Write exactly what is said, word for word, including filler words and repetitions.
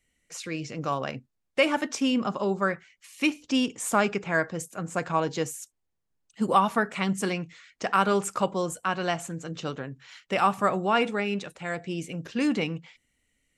Street in Galway. They have a team of over fifty psychotherapists and psychologists who offer counselling to adults, couples, adolescents and children. They offer a wide range of therapies, including